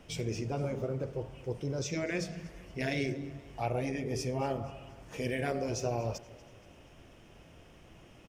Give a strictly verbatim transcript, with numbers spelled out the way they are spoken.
solicitando diferentes postulaciones y ahí, a raíz de que se van generando esas